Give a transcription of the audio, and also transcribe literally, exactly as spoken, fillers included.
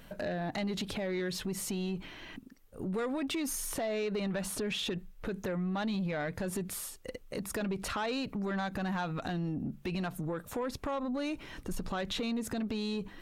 uh, energy carriers we see. Where would you say the investors should put their money here? Because it's it's going to be tight. We're not going to have a big enough workforce probably. The supply chain is going to be